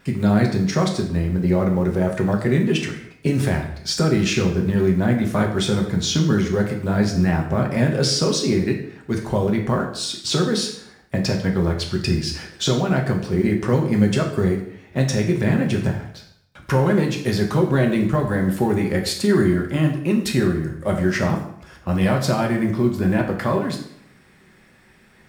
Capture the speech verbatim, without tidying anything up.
recognized and trusted name in the automotive aftermarket industry. In fact, studies show that nearly ninety-five percent of consumers recognize Napa and associate it with quality parts, service, and technical expertise. So why not complete a Pro Image upgrade and take advantage of that? Pro Image is a co-branding program for the exterior and interior of your shop. On the outside, it includes the Napa colors